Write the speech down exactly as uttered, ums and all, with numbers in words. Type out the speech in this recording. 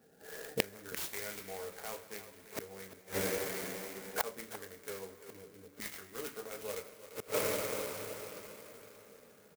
and understand more of how things are going, and how things are going to go in the, in the future. Really provides a lot of